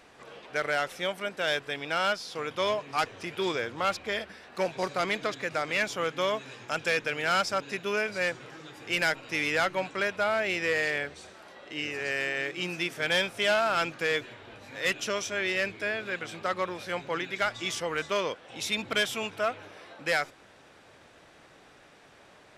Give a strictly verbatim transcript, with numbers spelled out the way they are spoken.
de reacción frente a determinadas, sobre todo, actitudes, más que comportamientos, que también, sobre todo, ante determinadas actitudes de inactividad completa y de, y de indiferencia ante hechos evidentes de presunta corrupción política y, sobre todo, y sin presunta, de